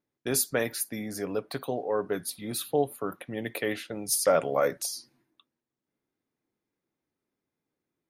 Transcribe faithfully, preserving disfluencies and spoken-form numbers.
This makes these elliptical orbits useful for communications satellites.